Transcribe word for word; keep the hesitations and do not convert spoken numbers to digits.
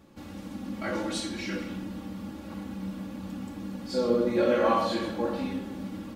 I oversee the shift. So the other officers report to you?